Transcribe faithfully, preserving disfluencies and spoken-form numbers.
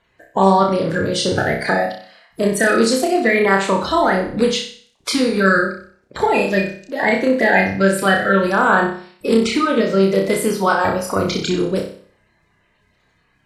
all of the information that I could. And so it was just like a very natural calling, which to your point, like I think that I was led early on intuitively that this is what I was going to do with